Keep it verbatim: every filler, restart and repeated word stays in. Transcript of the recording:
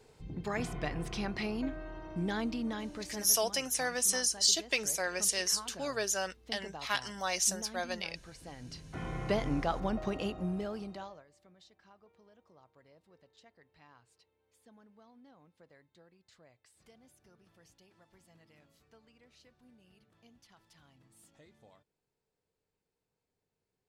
Bryce Benton's campaign? ninety-nine percent consulting services, shipping services, tourism, and patent license revenue. Benton got one point eight million dollars from a Chicago political operative with a checkered past. Someone well known for their dirty tricks. Dennis Scobie for state representative. The leadership we need in tough times. Paid for.